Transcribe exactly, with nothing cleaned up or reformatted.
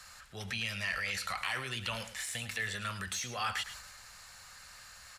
will be in that race car. I really don't think there's a number two option.